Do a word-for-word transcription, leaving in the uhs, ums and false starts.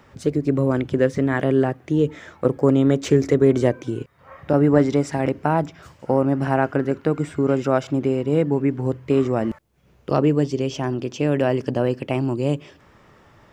से, क्योंकि भवानी की इधर से नारियल लागती है और कोने में छिलते बैठ जाती है। तो अभी बज रहे साढ़े पाँच और मैं बाहर आकर देखता हूँ कि सूरज रोशनी दे रहे, वो भी बहुत तेज़ वाली। तो अभी बज रहे शाम के छः और दिवाली का दवाई का टाइम हो गया है।